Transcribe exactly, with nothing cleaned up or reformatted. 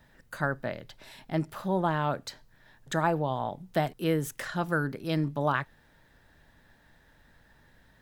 carpet and pull out drywall that is covered in black.